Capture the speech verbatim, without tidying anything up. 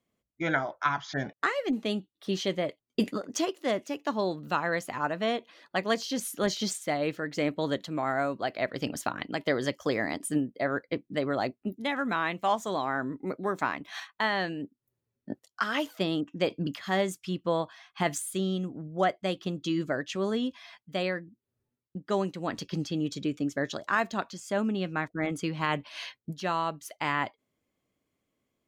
you know, option. I even think, Keisha, that it, take the take the whole virus out of it. Like, let's just let's just say, for example, that tomorrow, like, everything was fine. Like, there was a clearance, and ever, it, they were like, never mind, false alarm, we're fine. Um, I think that because people have seen what they can do virtually, they are going to want to continue to do things virtually. I've talked to so many of my friends who had jobs at